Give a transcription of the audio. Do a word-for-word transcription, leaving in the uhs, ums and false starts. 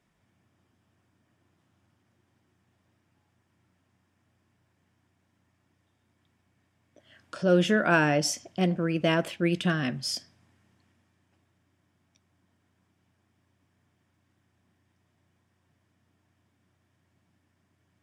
Close your eyes and breathe out three times.